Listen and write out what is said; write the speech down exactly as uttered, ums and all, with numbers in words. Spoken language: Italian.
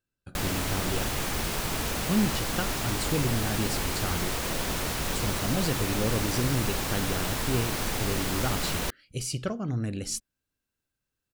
qui in Italia. Ogni città ha le sue luminarie speciali. Sono famose per i loro disegni dettagliati e colori vivaci e si trovano nelle